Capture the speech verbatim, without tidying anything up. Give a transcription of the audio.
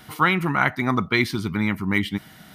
refrain from acting on the basis of any information